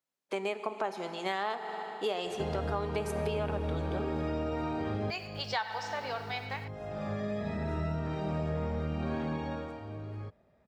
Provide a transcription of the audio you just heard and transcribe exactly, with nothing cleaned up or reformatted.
tener compasión ni nada, y ahí sí toca un despido rotundo. Y ya posteriormente